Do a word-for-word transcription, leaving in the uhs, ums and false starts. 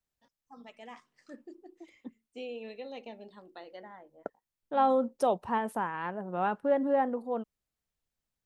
ทำไปก็ได้จริงมันก็เลยกลายเป็นทำไปก็ได้เนี่ยค่ะเราจบภาษาแบบว่าเพื่อนเพื่อนทุกคน